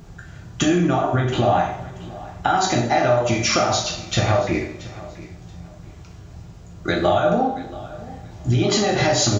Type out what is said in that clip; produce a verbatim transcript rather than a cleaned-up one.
Do not reply. Ask an adult you trust to help you. Reliable? The internet has some